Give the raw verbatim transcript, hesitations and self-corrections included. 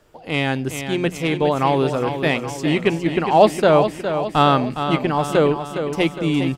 and the schema and table and all those other things. So you can you can also um, you can also take the